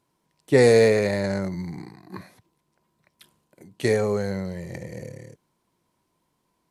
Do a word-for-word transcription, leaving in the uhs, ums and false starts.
και, και ε,